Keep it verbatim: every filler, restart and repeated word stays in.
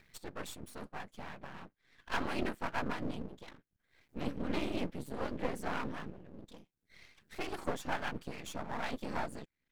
که باشیم صحبت کردم، اما اینو فقط من نمیگم. مهمونه این اپیزود رضا هم همینو میگه. خیلی خوشحالم که شما هایی که حاضر